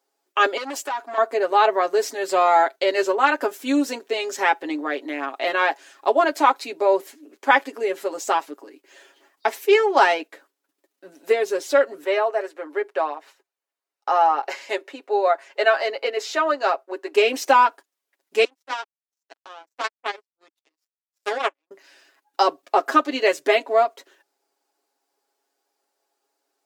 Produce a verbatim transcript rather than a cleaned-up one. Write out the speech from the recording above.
I'm in the stock market. A lot of our listeners are, and there's a lot of confusing things happening right now. And I, I want to talk to you both practically and philosophically. I feel like there's a certain veil that has been ripped off, uh, and people are, and, and and it's showing up with the GameStop, GameStop uh, stock price, which is soaring, a, a company that's bankrupt.